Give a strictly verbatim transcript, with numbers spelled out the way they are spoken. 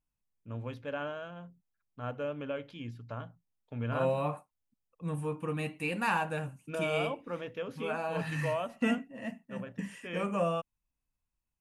Não vou esperar nada melhor que isso, tá? Combinado? Ó, não vou prometer nada, Não, porque prometeu sim. Falou que gosta, então vai ter que eu ser. gosto.